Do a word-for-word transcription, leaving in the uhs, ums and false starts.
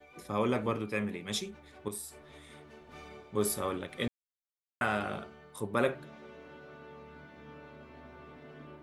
فهقول لك برضو تعمل ايه. ماشي، بص بص هقول لك انت، خد بالك.